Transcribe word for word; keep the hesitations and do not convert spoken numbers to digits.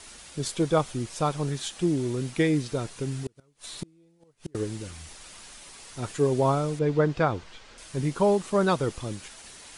Mister Duffy sat on his stool and gazed at them without seeing or hearing them. After a while they went out, and he called for another punch.